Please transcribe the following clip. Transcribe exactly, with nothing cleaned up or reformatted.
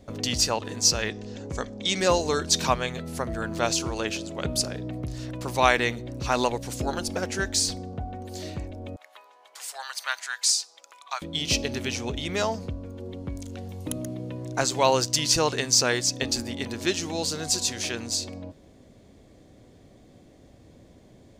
of detailed insight from email alerts coming from your investor relations website, providing high-level performance metrics, performance metrics of each individual email, as well as detailed insights into the individuals and institutions